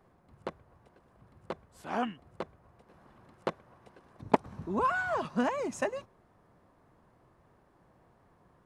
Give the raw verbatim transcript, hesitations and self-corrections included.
Sam! Waouh! Hey, salut!